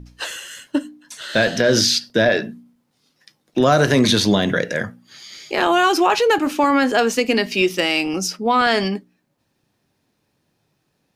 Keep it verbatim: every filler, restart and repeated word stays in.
that does that. A lot of things just aligned right there. Yeah, when I was watching that performance, I was thinking a few things. One,